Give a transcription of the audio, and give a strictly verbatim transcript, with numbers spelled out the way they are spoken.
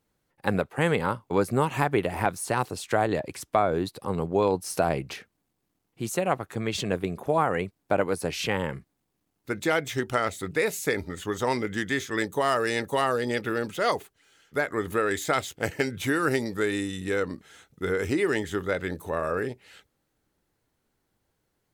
And the Premier was not happy to have South Australia exposed on the world stage. He set up a commission of inquiry, but it was a sham. The judge who passed the death sentence was on the judicial inquiry inquiring into himself. That was very sus. And during the um, the hearings of that inquiry,